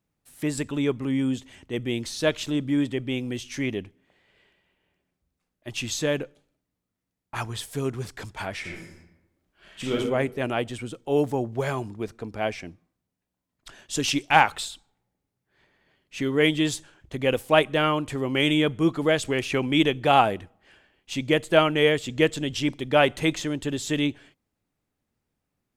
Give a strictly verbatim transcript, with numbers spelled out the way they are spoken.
physically abused, they're being sexually abused, they're being mistreated. And she said, I was filled with compassion. She goes, right then, I just was overwhelmed with compassion. So she acts. She arranges to get a flight down to Romania, Bucharest, where she'll meet a guide. She gets down there, she gets in a Jeep, the guide takes her into the city.